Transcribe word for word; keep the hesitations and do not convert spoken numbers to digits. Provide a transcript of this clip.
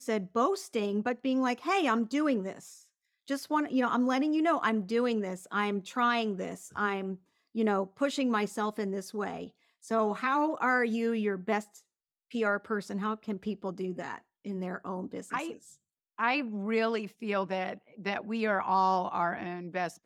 said boasting, but being like, hey, I'm doing this. Just want, you know, I'm letting you know I'm doing this. I'm trying this. I'm, you know, pushing myself in this way. So how are you your best P R person? How can people do that in their own businesses? I, I really feel that that we are all our own best